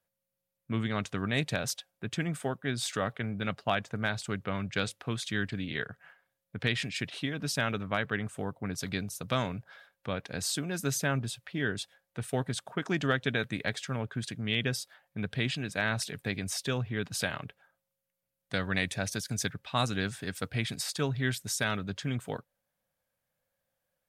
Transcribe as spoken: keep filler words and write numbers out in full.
Moving on to the René test, the tuning fork is struck and then applied to the mastoid bone just posterior to the ear. The patient should hear the sound of the vibrating fork when it's against the bone, but as soon as the sound disappears, the fork is quickly directed at the external acoustic meatus, and the patient is asked if they can still hear the sound. The René test is considered positive if the patient still hears the sound of the tuning fork.